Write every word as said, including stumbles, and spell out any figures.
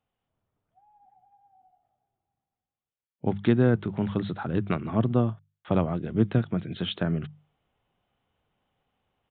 وبكده تكون خلصت حلقتنا النهاردة، فلو عجبتك ما تنساش تعمل